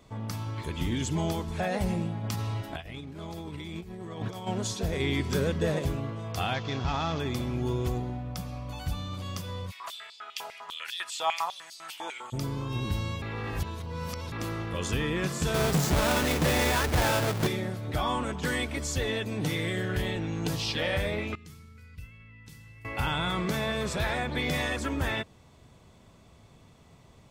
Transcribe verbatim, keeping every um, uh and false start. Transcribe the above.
Could use more pay. Ain't no hero gonna save the day like in Hollywood. But it's all good, 'cause it's a sunny day, I got a beer, gonna drink it sitting here in the shade. I'm as happy as a man.